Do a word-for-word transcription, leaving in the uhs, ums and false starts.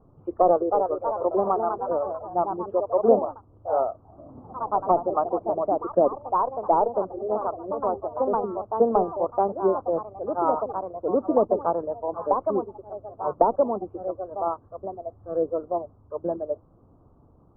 care aveți problema, n-am nicio problemă să facem aceste modificări. Dar pentru mine, ca ministru, cel mai important este soluțiile pe care le vom găsi, dacă modificăm ceva, să rezolvăm problemele